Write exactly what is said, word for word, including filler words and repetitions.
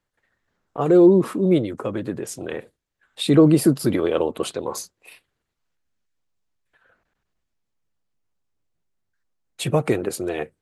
あれを海に浮かべてですね、シロギス釣りをやろうとしてます。千葉県ですね。